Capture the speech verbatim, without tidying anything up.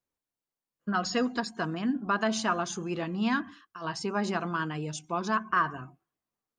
En el seu testament va deixar la sobirania a la seva germana i esposa Ada.